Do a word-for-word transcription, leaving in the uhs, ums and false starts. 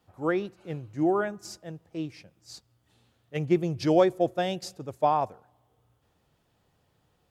great endurance and patience, and giving joyful thanks to the Father.